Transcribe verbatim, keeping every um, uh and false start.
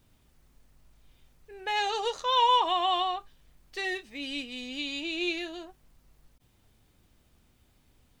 Melcha de Ville.